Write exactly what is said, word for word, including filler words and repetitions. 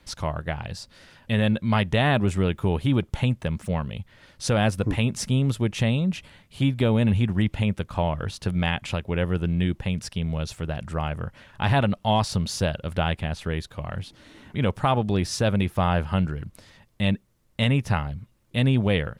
car guys. And then my dad was really cool. He would paint them for me. So as the paint schemes would change, he'd go in and he'd repaint the cars to match like whatever the new paint scheme was for that driver. I had an awesome set of die-cast race cars, you know, probably seventy-five hundred. And anytime, anywhere,